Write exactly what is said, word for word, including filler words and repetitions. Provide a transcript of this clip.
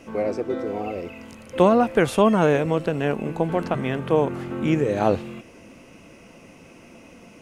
Todas las personas debemos tener un comportamiento ideal.